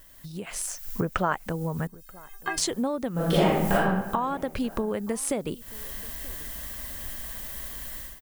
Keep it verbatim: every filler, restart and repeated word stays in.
"Yes," replied the woman. "I should know them again from all the people in the city."